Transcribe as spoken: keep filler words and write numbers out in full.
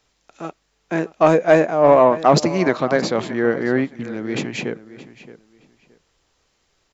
Uh, I I I oh, I was thinking in the context of you're you're in a relationship.